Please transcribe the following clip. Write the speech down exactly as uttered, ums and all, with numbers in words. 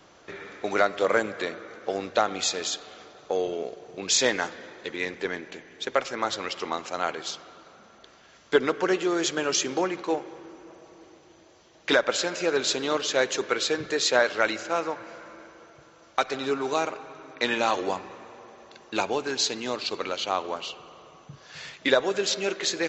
un gran Torrente o un Támises o un Sena, evidentemente. Se parece más a nuestro Manzanares. Pero no por ello es menos simbólico que la presencia del Señor se ha hecho presente, se ha realizado, ha tenido lugar en el agua. La voz del Señor sobre las aguas. Y la voz del Señor que se